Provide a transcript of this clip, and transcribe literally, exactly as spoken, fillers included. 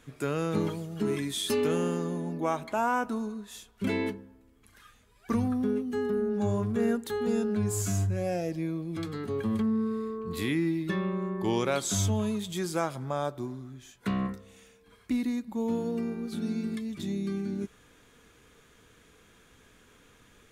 Então estão guardados pra um momento menos sério de corações desarmados, perigoso e de